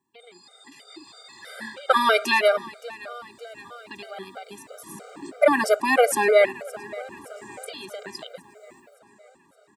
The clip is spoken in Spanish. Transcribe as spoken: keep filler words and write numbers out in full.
Ay, claro, claro, claro, pero igual hay varias cosas. Pero bueno, se puede resolver, resolver, resolver. Sí, se resuelve.